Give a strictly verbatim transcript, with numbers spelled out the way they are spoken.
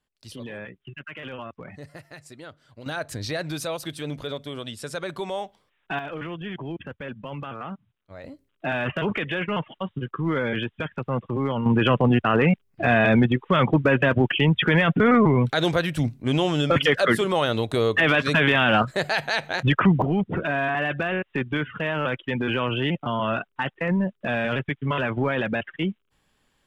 Qui, qui, euh, qui s'attaque à l'Europe, ouais. C'est bien. On a hâte. J'ai hâte de savoir ce que tu vas nous présenter aujourd'hui. Ça s'appelle comment ? euh, Aujourd'hui, le groupe s'appelle Bambara. Ouais. Euh, c'est un groupe qui a déjà joué en France. Du coup, euh, j'espère que certains d'entre vous en ont déjà entendu parler. Euh, mais du coup, un groupe basé à Brooklyn. Tu connais un peu ou... Ah non, pas du tout. Le nom ne me okay, dit cool. absolument rien. Donc, euh, eh bah, très bien alors. Du coup, groupe, euh, à la base, c'est deux frères euh, qui viennent de Géorgie, en euh, Athènes, euh, respectivement la voix et la batterie.